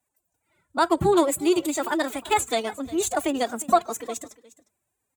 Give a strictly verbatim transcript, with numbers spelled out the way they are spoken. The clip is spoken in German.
Marco Polo ist lediglich auf andere Verkehrsträger und nicht auf weniger Transport ausgerichtet.